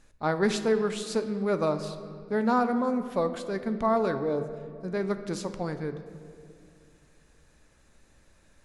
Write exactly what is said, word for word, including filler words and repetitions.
I wish they were sitting with us. They're not among folks they can parley with, and they look disappointed.